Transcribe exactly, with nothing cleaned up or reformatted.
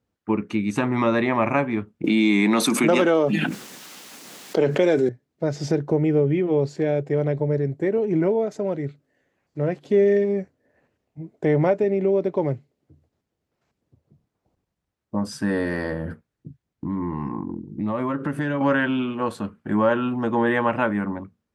porque quizás me mataría más rápido y no sufriría. No, pero, pero espérate, vas a ser comido vivo, o sea, te van a comer entero y luego vas a morir. No es que te maten y luego te comen. Entonces, mm, no, igual prefiero por el oso. Igual me comería más rápido, hermano.